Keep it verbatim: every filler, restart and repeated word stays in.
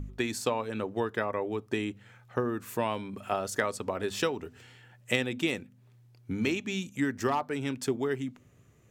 they saw in a workout or what they heard from uh, scouts about his shoulder. And again, maybe you're dropping him to where he